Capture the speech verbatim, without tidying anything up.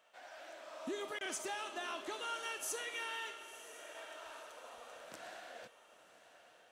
You can bring us down now. Come on, let's sing it.